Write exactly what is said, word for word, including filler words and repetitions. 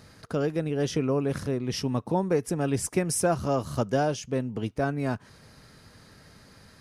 כרגע נראה שלא הולך לשום מקום, בעצם על הסכם סחר חדש בין בריטניה